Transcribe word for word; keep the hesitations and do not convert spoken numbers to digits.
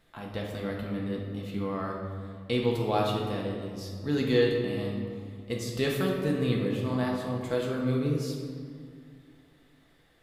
I definitely recommend it if you are able to watch it, that it is really good, and it's different than the original National Treasure movies.